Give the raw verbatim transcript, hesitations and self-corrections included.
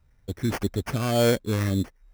acoustic guitar and